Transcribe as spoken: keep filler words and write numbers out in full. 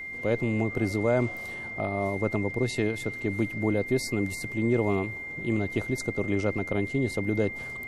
Поэтому мы призываем э, в этом вопросе все-таки быть более ответственным, дисциплинированным именно тех лиц, которые лежат на карантине, соблюдать